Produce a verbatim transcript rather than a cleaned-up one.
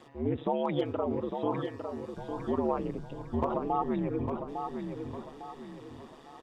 So என்ற ஒரு சொல் என்ற ஒரு சொல் உருவாகியிருக்கிறது.